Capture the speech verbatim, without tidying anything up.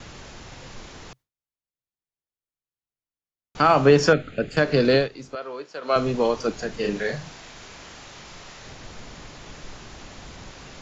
हाँ बेशक अच्छा खेले इस बार, रोहित शर्मा भी बहुत अच्छा खेल रहे हैं।